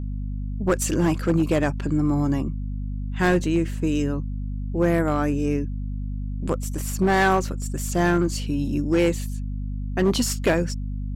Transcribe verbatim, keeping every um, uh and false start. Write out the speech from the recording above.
What's it like when you get up in the morning? How do you feel? Where are you? What's the smells? What's the sounds? Who are you with? And just go